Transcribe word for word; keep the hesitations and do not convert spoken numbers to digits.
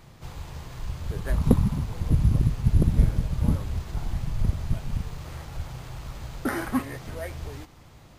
ตื่นเต้น